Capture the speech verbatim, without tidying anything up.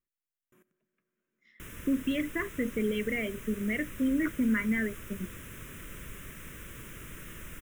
Su fiesta se celebra el primer fin de semana de junio.